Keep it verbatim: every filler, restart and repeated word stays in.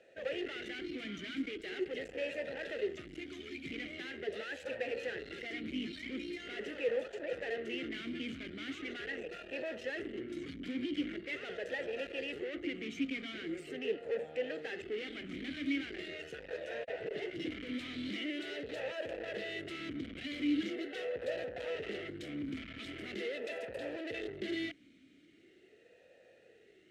बड़ी वारदात को अंजाम देता पुलिस ने इसे धर कर गिरफ्तार बदमाश की पहचान करमवीर काजू के रोक में करमवीर नाम के इस बदमाश ने मारा है कि वो जल्द ही जोगी की हत्या का बदला लेने के लिए कोर्ट में पेशी के दौरान सुनील उर्फ टिल्लो ताजपुरिया पर हमला करने वाला है।